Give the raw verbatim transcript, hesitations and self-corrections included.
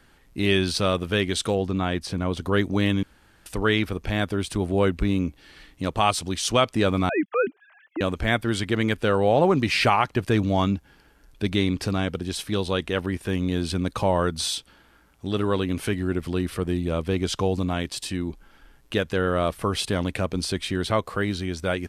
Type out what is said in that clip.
is uh, the Vegas Golden Knights, and that was a great win, three for the Panthers to avoid being, you know, possibly swept the other night. But you know, the Panthers are giving it their all. I wouldn't be shocked if they won the game tonight, but it just feels like everything is in the cards, literally and figuratively, for the uh, Vegas Golden Knights to get their uh, first Stanley Cup in six years. How crazy is that? You